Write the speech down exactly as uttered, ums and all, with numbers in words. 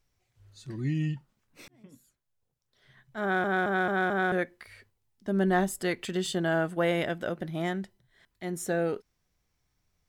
Sweet. Uh, the monastic tradition of way of the open hand. And so